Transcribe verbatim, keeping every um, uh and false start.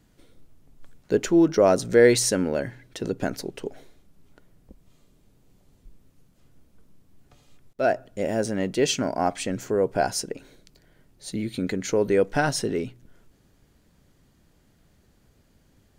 The tool draws very similar to the pencil tool, but it has an additional option for opacity. So you can control the opacity